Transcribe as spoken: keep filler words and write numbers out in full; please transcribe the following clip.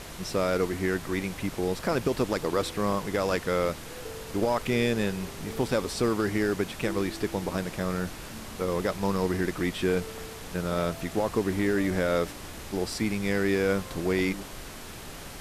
inside over here, greeting people. It's kind of built up like a restaurant. We got like a, you walk in and you're supposed to have a server here, but you can't really stick one behind the counter. So I got Mona over here to greet you. And uh, if you walk over here, you have a little seating area to wait.